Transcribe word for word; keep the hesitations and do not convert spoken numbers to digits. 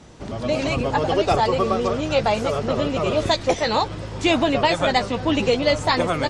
léegi léegi Alexa léegi ñi ngay bàyyi nekk nga liggéey yow sàcc fenn tu es venu bàyyi sa rédaction pour liggéey ñu lay sànni